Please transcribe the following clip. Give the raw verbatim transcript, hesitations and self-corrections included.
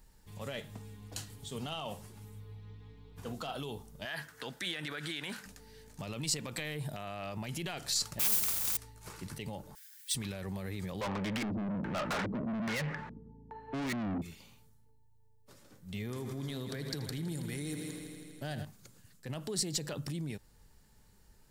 Alright. So now kita buka dulu eh topi yang dibagi ni. Malam ni saya pakai uh, Mighty Ducks eh. Kita tengok. Bismillahirrahmanirrahim. Ya Allah, menggigil nak nak buka ni ya. Ui. Dia punya pattern premium, babe. Kan? Kenapa saya cakap premium?